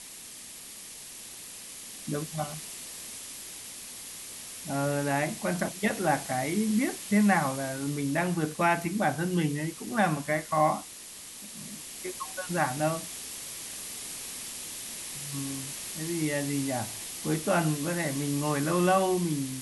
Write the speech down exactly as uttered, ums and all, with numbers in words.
Đúng rồi. Ờ, đấy, quan trọng nhất là cái biết thế nào là mình đang vượt qua chính bản thân mình, đấy cũng là một cái khó, chứ không đơn giản đâu. Ừm, thế thì, à, gì nhỉ? Cuối tuần có thể mình ngồi lâu lâu mình